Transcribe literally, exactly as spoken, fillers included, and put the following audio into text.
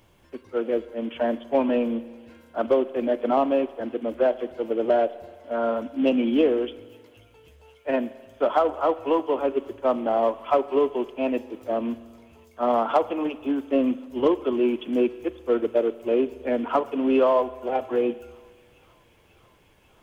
Pittsburgh has been transforming uh, both in economics and demographics over the last uh, many years. And so how, how global has it become now? How global can it become? Uh, how can we do things locally to make Pittsburgh a better place? And how can we all collaborate